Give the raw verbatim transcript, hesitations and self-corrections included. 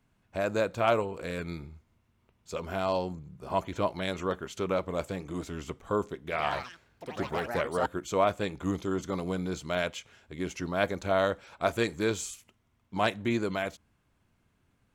had that title, and somehow the Honky Tonk Man's record stood up, and I think Gunther's the perfect guy to break that record. So I think Gunther is going to win this match against Drew McIntyre. I think this might be the match